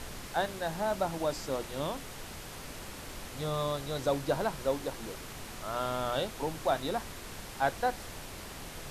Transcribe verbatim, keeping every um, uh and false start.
annaha bahwasanya nya nya zaujah lah, zaujah dia. Ha, eh, perempuan dia lah. Atat